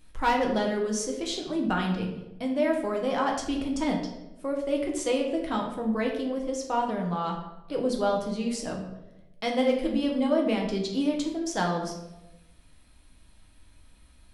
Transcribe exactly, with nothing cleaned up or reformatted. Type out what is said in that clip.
Private letter was sufficiently binding, and therefore they ought to be content, for if they could save the Count from breaking with his father-in-law, it was well to do so, and that it could be of no advantage either to themselves